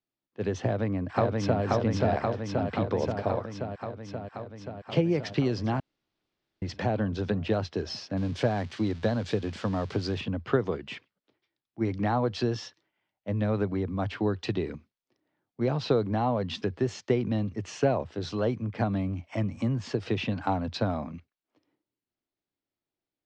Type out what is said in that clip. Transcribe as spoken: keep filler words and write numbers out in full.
that is having an outsized impact on people of color. K E X P is not these patterns of injustice, and in fact, we have benefited from our position of privilege. We acknowledge this and know that we have much work to do. We also acknowledge that this statement itself is late in coming and insufficient on its own.